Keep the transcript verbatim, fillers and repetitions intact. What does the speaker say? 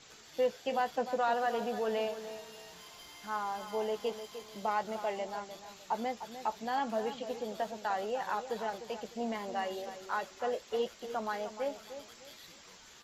फिर उसके बाद ससुराल वाले भी बोले, हाँ बोले कि बाद में कर लेना। अब मैं अपना ना भविष्य की चिंता सता रही है। आप तो जानते हैं कितनी महंगाई है आजकल, एक की कमाने से